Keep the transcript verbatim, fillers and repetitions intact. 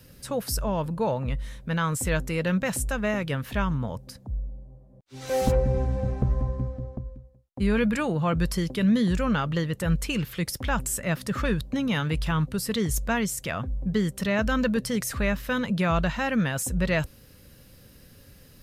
Toffs avgång, men anser att det är den bästa vägen framåt. I Örebro har butiken Myrorna blivit en tillflyktsplats efter skjutningen vid campus Risbergska. Biträdande butikschefen Göda Hermes berättar